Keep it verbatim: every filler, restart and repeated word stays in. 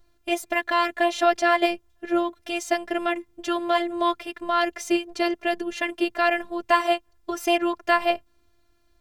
इस प्रकार का शौचालय रोग के संक्रमण जो मल मौखिक मार्ग से जल प्रदूषण के कारण होता है उसे रोकता है।